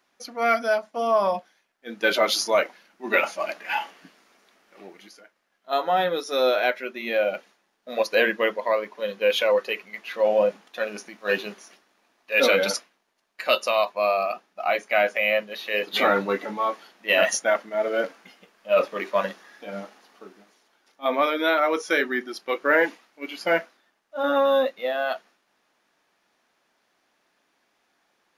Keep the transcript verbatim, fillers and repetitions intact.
survive that fall? And Deadshot's just like, we're gonna find out. And what would you say? Uh, mine was uh, after the uh, almost everybody but Harley Quinn and Deadshot were taking control and turning to sleeper agents. Deadshot oh, yeah. just cuts off uh, the ice guy's hand and shit. To try and wake him up. Yeah. And snap him out of it. Yeah, that was pretty funny. Yeah, it's pretty good. Um, other than that, I would say read this book, right? What'd you say? Uh, yeah.